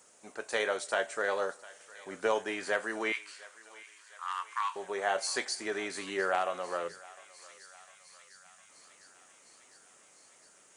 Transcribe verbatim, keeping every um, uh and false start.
and potatoes type trailer. We build these every week. Uh, probably have sixty of these a year out on the road.